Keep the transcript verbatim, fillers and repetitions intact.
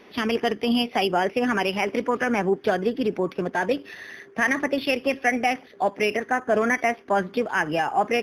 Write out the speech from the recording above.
शामिल करते हैं। साहिवाल से हमारे हेल्थ रिपोर्टर महबूब चौधरी की रिपोर्ट के मुताबिक थाना फतेहशहर के फ्रंट डेस्क ऑपरेटर का कोरोना टेस्ट पॉजिटिव आ गया। ऑपरेटर